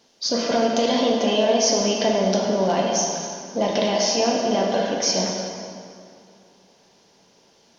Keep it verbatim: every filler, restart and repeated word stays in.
Sus fronteras interiores se ubican en dos lugares: la creación y la perfección.